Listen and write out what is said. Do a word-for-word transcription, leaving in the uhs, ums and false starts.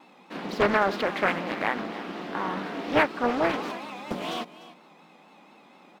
So now I'll start training again. Uh, yeah, come wait.